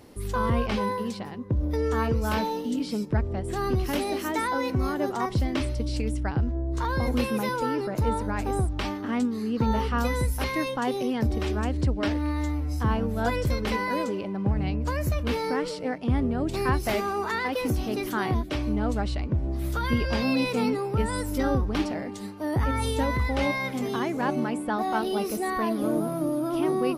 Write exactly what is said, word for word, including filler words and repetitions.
I am an Asian. I love Asian breakfast because it has a lot of options to choose from. Always my favorite is rice. I'm leaving the house after five A M to drive to work. I love to leave early in the morning. With fresh air and no traffic, I can take time, no rushing. The only thing is still winter. It's so cold and I wrap myself up like a spring roll. Can't wait